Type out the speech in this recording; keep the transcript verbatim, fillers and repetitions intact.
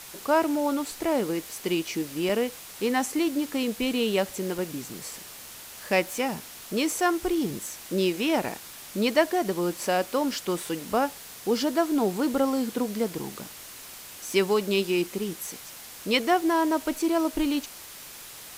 карму он устраивает встречу Веры и наследника империи яхтенного бизнеса. Хотя ни сам принц, ни Вера не догадываются о том, что судьба уже давно выбрала их друг для друга. Сегодня ей тридцать. Недавно она потеряла приличие.